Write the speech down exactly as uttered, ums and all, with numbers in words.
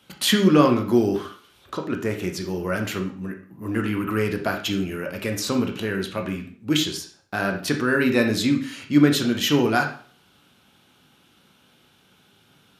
Too long ago, a couple of decades ago, where Antrim were, were nearly regraded back junior against some of the players' probably wishes. Um, Tipperary then, as you, you mentioned in the show, lad,